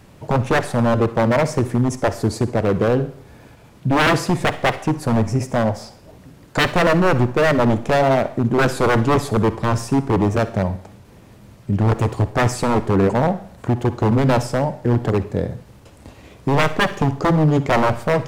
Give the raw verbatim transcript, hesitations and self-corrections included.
conquièrent son indépendance et finissent par se séparer d'elle, doit aussi faire partie de son existence. Quant à l'amour du père, Malika, il doit se relier sur des principes et des attentes. Il doit être patient et tolérant, plutôt que menaçant et autoritaire. Il importe qu'il communique à l'enfant